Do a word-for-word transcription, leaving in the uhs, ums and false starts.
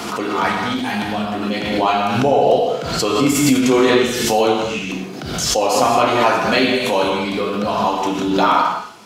I D and you want to make one more, so this tutorial is for you. For somebody has made for you, you don't know how to do that.